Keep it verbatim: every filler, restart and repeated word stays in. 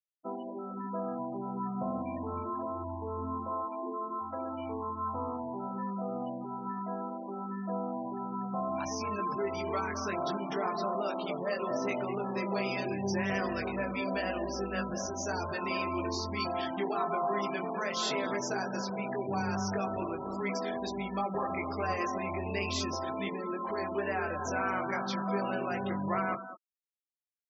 I seen the pretty rocks like dewdrops on lucky petals. Take a look, they weighing it down like heavy metals. And ever since I've been able to speak, yo, I've been breathing fresh air inside the speaker while I scuffle with freaks. This be my working class, leaving nations, leaving the crib without a dime. Got you feeling like you're rhyme.